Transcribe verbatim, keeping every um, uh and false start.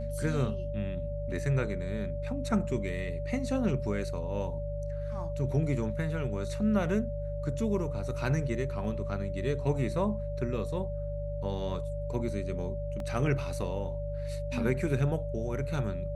그래서 그치. 음, 내 생각에는 평창 쪽에 펜션을 구해서 어. 좀 공기 좋은 펜션을 구해서 첫날은 그쪽으로 가서 가는 길에 강원도 가는 길에 거기서 들러서 어 거기서 이제 뭐 좀 장을 봐서 응. 바베큐도 해 먹고 이렇게 하면